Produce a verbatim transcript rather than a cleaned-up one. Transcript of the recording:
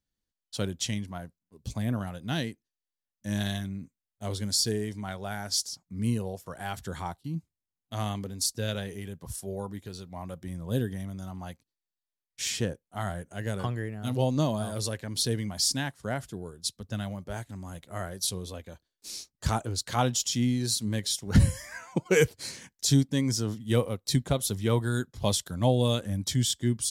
So I had to change my plan around at night, and I was going to save my last meal for after hockey. Um, but instead I ate it before because it wound up being the later game. And then I'm like, shit. All right. I got to hungry now. Well, no, I, I was like, I'm saving my snack for afterwards. But then I went back and I'm like, all right. So it was like a, it was cottage cheese mixed with, with two things of yo, uh, two cups of yogurt plus granola and two scoops